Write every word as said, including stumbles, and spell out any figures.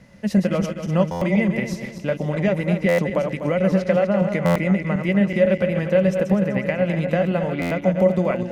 Entre los no convivientes. La comunidad inicia su particular desescalada, aunque mantiene el cierre perimetral de este puente de cara a limitar la movilidad con Portugal.